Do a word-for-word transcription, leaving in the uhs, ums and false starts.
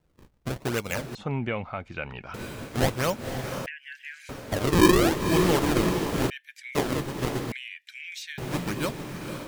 맥일레븐의 손병하 기자입니다. 안녕하세요. 오늘 어디로? 우리 배팅도 미 동시에 걸려?